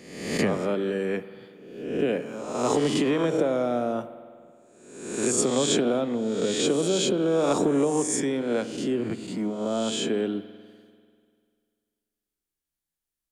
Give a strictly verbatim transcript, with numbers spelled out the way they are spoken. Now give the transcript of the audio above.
אבל אנחנו מכירים את הרצונות שלנו בהקשר הזה של אנחנו לא רוצים להכיר בקיומה של